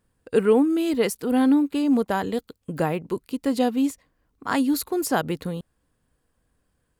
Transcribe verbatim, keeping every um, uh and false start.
روم میں ریستورانوں کے متعلق گائیڈ بک کی تجاویز مایوس کن ثابت ہوئیں۔